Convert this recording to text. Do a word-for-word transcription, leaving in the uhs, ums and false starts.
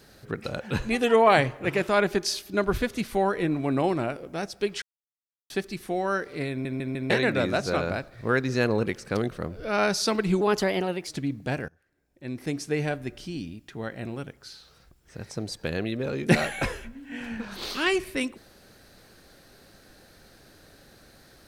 with that. Neither do I. Like, I thought if it's number fifty-four in Winona, that's big. Tr- fifty-four in, in, in Canada, these, that's uh, not bad. Where are these analytics coming from? Uh, somebody who wants our analytics to be better and thinks they have the key to our analytics. Is that some spam email you got? I think